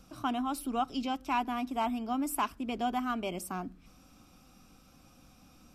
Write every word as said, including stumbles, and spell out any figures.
خانه ها سوراخ ایجاد کردند که در هنگام سختی به داد هم برسند.